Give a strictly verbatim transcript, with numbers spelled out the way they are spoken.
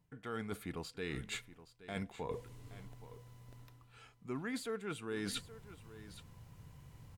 during the fetal stage, end quote. The researchers raised